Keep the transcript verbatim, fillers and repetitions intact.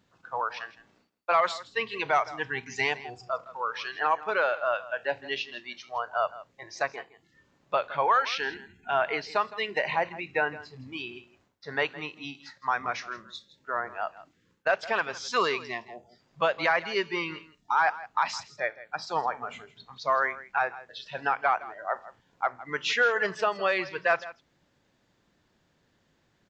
coercion. But I was thinking about some different examples of coercion, and I'll put a, a, a definition of each one up in a second. But coercion uh, is something that had to be done to me to make me eat my mushrooms growing up. That's kind of a silly example, but the idea being, I, I, I still don't like mushrooms. I'm sorry, I, I just have not gotten there. I've, I've matured in some ways, but that's